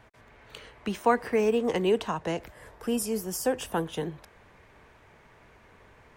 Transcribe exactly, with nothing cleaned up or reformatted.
Before creating a new topic, please use the search function.